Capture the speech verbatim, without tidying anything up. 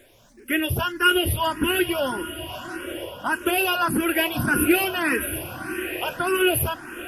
que nos han dado su apoyo, a todas las organizaciones, a todos los